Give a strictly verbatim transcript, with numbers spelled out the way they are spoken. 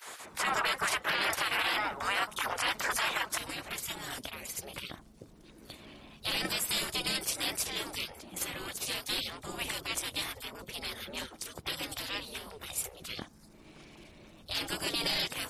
천구백구십팔 년도에는 무역, 경제, 투자 협정을 발생하기로 했습니다. 이란과 사우디는 지난 칠 년간 서로 지역의 안보 위협을 전혀 한다고 비난하며 적대 관계를 이어온 바 있습니다. 양국은 이날 각